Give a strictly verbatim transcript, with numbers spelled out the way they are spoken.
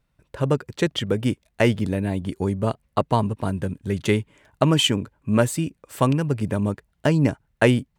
ꯊꯕꯛ ꯆꯠꯇ꯭ꯔꯤꯕꯒꯤ ꯑꯩꯒꯤ ꯂꯅꯥꯏꯒꯤ ꯑꯣꯏꯕ ꯑꯄꯥꯝꯕ ꯄꯥꯟꯗꯝ ꯂꯩꯖꯩ ꯑꯃꯁꯨꯡ ꯃꯁꯤ ꯐꯪꯅꯕꯒꯤꯗꯃꯛ ꯑꯩꯅ ꯑꯩ